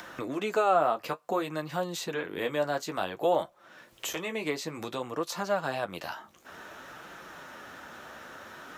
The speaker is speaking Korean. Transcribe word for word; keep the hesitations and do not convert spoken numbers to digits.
우리가 겪고 있는 현실을 외면하지 말고 주님이 계신 무덤으로 찾아가야 합니다.